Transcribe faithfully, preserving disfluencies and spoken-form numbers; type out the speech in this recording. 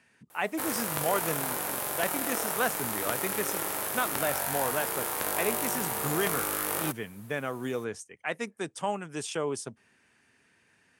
I think this is more than, I think this is less than real. I think this is, not less, more or less, but I think this is grimmer even than a realistic. I think the tone of this show is